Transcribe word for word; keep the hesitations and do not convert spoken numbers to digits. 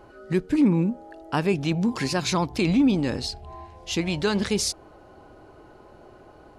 Le plus mou, avec des boucles argentées lumineuses. Je lui donnerai